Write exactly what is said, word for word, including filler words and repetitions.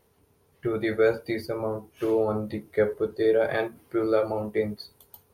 To the west these amount to on the Capoterra and Pulla mountains.